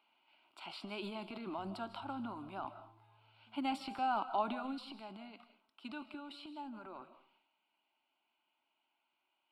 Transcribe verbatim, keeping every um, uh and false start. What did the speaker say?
자신의 이야기를 먼저 털어놓으며 해나 씨가 어려운 시간을 기독교 신앙으로